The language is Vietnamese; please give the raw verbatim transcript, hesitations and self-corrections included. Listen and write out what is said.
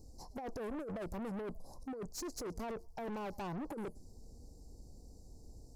Vào tối mười bảy tháng mười một, một chiếc trực thăng E M tám của lực